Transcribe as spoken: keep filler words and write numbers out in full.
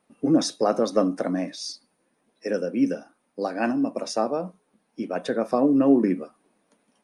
Unes plates d'entremès. Era de vida, la gana m'apressava i vaig agafar una oliva.